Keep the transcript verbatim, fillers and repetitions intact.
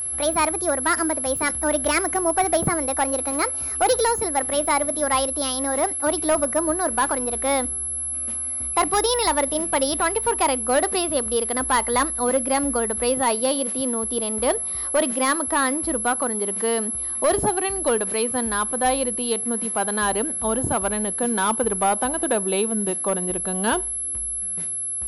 Price அறுபத்தி ஒரு ரூபாய் ஐம்பது பைசா. ஒரு கிராமுக்கு முப்பது பைசா வந்து குறைஞ்சிருக்குங்க. ஒரு கிலோ சில்வர் பிரைஸ் அறுபத்தி ஓராயிரத்தி ஐநூறு, ஒரு கிலோவுக்கு முந்நூறு ரூபாய் குறைஞ்சிருக்கு. தற்போதைய நிலவரத்தின்படி twenty four carat gold price எப்படி இருக்குன்னு பார்க்கலாம். ஒரு கிராம் கோல்டு பிரைஸ் ஐயாயிரத்தி நூற்றி ரெண்டு, ஒரு கிராமுக்கு அஞ்சு ரூபாய் குறைஞ்சிருக்கு. ஒரு சவரன் கோல்டு பிரைஸ் நாற்பதாயிரத்தி எட்நூற்றி பதினாறு, ஒரு சவரனுக்கு நாற்பது ரூபாய். தங்கத்தோட விலை வந்து குறைஞ்சிருக்குங்க.